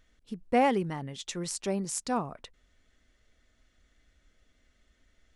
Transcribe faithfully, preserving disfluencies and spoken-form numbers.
He barely managed to restrain a start.